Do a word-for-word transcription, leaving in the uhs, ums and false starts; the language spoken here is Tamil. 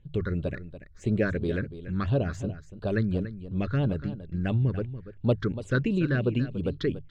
தொடர்ந்தனர். சிங்காரவேலன், மகராசன், கலைஞன், மகாநதி, நம்மவர் மற்றும் சதிலீலாவதி இவற்றை